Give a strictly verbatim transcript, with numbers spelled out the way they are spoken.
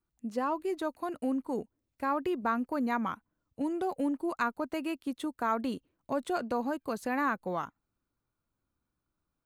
ᱡᱟᱣᱜᱮ ᱡᱚᱠᱷᱚᱱ ᱩᱱᱠᱩ ᱠᱟᱹᱣᱰᱤ ᱵᱟᱝᱠᱚ ᱧᱟᱢᱟ, ᱩᱱᱫᱚ ᱩᱱᱠᱩ ᱟᱠᱚᱛᱮᱜᱮ ᱠᱤᱪᱷᱩ ᱠᱟᱹᱣᱰᱤ ᱚᱪᱚᱜ ᱫᱚᱦᱚᱭ ᱠᱚ ᱥᱮᱬᱟ ᱟᱠᱚᱣᱟ ᱾